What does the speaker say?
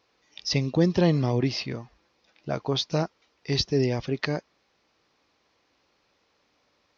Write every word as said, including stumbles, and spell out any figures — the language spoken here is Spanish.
Se encuentra en Mauricio, la costa este de África